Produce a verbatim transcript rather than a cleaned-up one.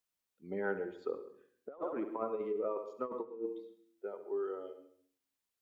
the Mariners. So that was pretty fun. They gave out snow globes that were uh,